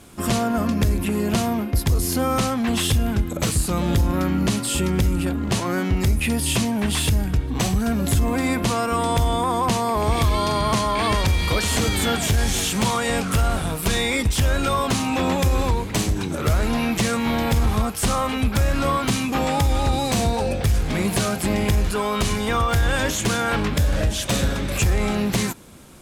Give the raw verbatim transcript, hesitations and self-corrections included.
خانم بگیرمت واسه همیشه، اصلا مهم نی چی میگم، مهم نی که چی میشه، مهم تویی برام. کاش تا چشمای قهوه‌ای جلوم بود، رنگ موهاتم بلون بود، میدادی دنیا عشقم که این